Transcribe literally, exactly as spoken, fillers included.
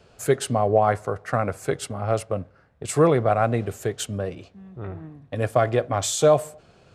fix my wife or trying to fix my husband. It's really about I need to fix me. Mm-hmm. And if I get myself